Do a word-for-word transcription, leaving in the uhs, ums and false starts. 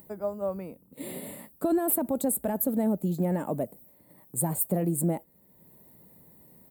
Konal sa počas pracovného týždňa na obed. Zastreli sme